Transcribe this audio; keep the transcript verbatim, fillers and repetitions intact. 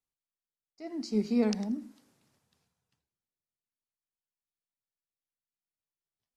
Didn't you hear him?